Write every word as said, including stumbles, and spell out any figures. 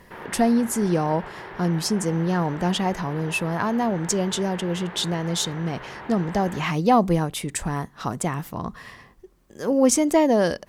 穿衣自由啊，女性怎么样？我们当时还讨论说啊，那我们既然知道这个是直男的审美，那我们到底还要不要去穿好嫁风？我现在的